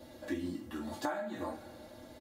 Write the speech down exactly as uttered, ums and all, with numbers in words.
pays de montagne,